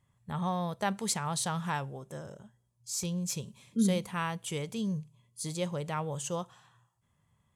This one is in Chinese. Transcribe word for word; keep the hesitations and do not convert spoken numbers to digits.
然后但不想要伤害我的心情、嗯、所以他决定直接回答我说